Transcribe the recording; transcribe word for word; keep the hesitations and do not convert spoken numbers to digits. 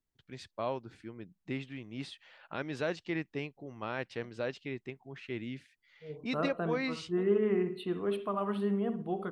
principal do filme desde o início, a amizade que ele tem com o Matt, a amizade que ele tem com o xerife. E Exatamente. depois Você tirou as palavras da minha boca,